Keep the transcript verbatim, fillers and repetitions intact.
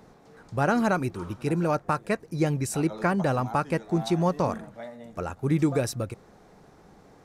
Barang haram itu dikirim lewat paket yang diselipkan dalam paket kunci motor. Pelaku diduga sebagai